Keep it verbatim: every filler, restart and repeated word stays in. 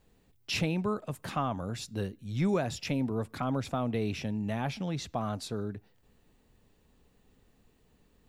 Chamber of Commerce, the U S Chamber of Commerce Foundation, nationally sponsored